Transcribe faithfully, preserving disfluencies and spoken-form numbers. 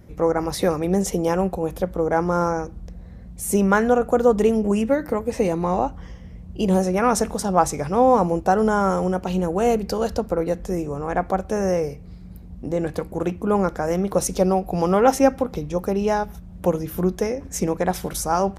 programación. A mí me enseñaron con este programa, si mal no recuerdo, Dreamweaver creo que se llamaba, y nos enseñaron a hacer cosas básicas, ¿no? A montar una, una página web y todo esto, pero ya te digo, no era parte de, de nuestro currículum académico, así que no, como no lo hacía porque yo quería por disfrute, sino que era forzado